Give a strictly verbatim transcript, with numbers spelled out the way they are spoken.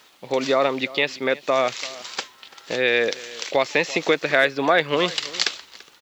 Rolo de arame de quinhentos metros tá é, quatrocentos e cinquenta reais do mais ruim.